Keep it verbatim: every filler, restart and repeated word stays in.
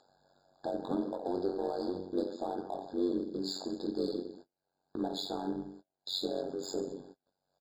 A good older boy made fun of me in school today. My son shared the same.